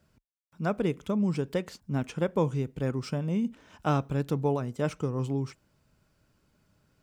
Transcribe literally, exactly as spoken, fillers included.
Napriek tomu, že text na črepoch je prerušený a preto bol aj ťažko rozlúštiť.